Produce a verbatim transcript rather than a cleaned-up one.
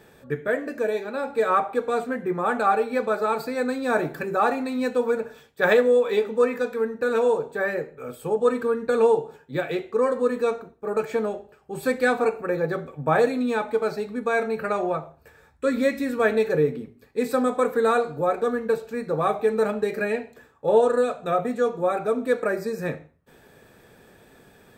Depend करेगा ना कि आपके पास में डिमांड आ रही है बाजार से या नहीं आ रही, खरीदार ही नहीं है तो फिर चाहे वो एक बोरी का क्विंटल हो, चाहे सौ बोरी क्विंटल हो, या एक करोड़ बोरी का प्रोडक्शन हो, उससे क्या फर्क पड़ेगा जब बायर ही नहीं है आपके पास, एक भी बायर नहीं खड़ा हुआ। तो ये चीज मायने करेगी। इस समय पर फिलहाल ग्वारगम इंडस्ट्री दबाव के अंदर हम देख रहे हैं, और अभी जो ग्वारगम के प्राइसेस हैं